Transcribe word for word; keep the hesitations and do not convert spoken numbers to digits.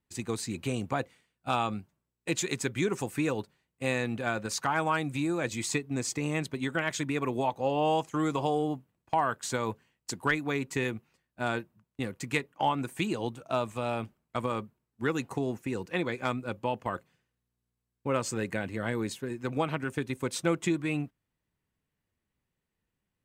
to go see a game. But um, it's it's a beautiful field, and uh, the skyline view as you sit in the stands, but you're going to actually be able to walk all through the whole park. So it's a great way to uh, you know to get on the field of uh, of a really cool field. Anyway, um, a ballpark. What else have they got here? I always the one hundred fifty foot snow tubing.